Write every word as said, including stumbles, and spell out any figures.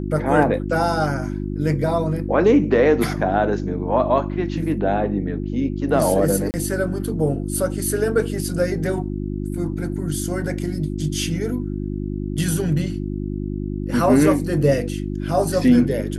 para Cara, cortar legal, né? olha a ideia dos caras, meu. Ó, ó a criatividade, meu. Que, que da Isso, hora, esse, né? esse era muito bom. Só que você lembra que isso daí deu, foi o precursor daquele de tiro de zumbi. House of Uhum. the Dead. House of the Sim. Dead.